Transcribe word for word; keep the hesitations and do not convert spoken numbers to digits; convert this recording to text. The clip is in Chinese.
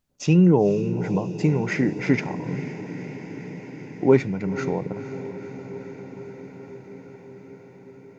金融什么？金融市市场？为什么这么说呢？